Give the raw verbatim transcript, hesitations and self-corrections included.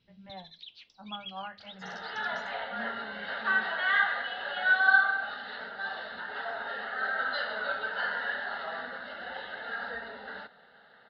men among our enemies.